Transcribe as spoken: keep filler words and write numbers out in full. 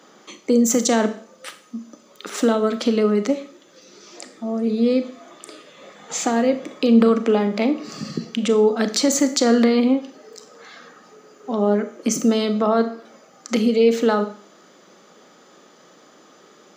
तीन से चार फ्लावर खिले हुए थे। और ये सारे इंडोर प्लांट हैं जो अच्छे से चल रहे हैं और इसमें बहुत धीरे फ्लावर